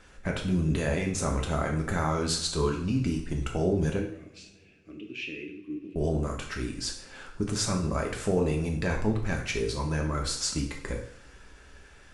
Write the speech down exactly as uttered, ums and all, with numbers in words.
At noonday in summertime, the cows stood knee-deep in tall meadows, under the shade of a group of walnut trees, with the sunlight falling in dappled patches on their mouse-sleek coats.